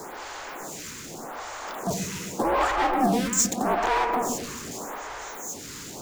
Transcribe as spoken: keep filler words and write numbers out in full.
двадцать квадратов.